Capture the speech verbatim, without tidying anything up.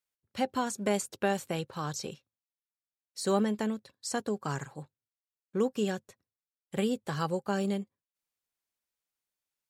Peppa's Best Birthday Party. Suomentanut Satu Karhu. Lukijat Riitta Havukainen,